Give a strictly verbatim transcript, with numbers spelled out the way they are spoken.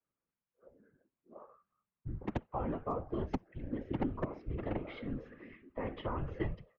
All about those significant cosmic connections that transcend